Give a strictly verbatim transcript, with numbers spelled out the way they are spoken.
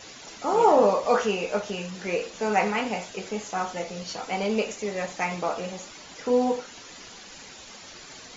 Oh, okay, okay, great. So like mine has, it says Sal's Betting Shop, and then next to the signboard it has two